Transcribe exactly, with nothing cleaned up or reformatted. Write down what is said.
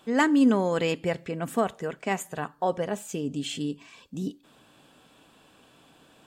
La minore per pianoforte e orchestra opera sedici di